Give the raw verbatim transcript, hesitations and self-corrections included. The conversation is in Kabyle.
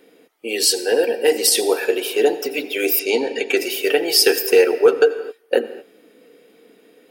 Yezmer ad isewḥel kra n tvidyutin akked kra n yisebtar web ad